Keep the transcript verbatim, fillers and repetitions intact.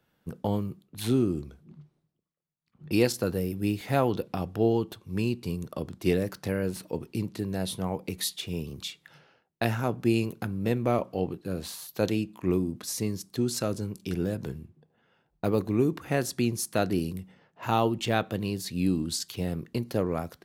on Zoom. Yesterday, we held a board meeting of directors of International Exchange. I have been a member of the study group since two thousand eleven. Our group has been studying how Japanese youth can interact